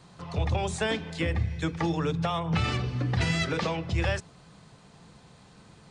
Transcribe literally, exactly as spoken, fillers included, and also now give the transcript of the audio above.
Quand on s'inquiète pour le temps, le temps qui reste.